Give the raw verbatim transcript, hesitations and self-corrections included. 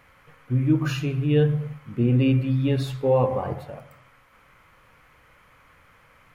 Büyükşehir Belediyespor weiter.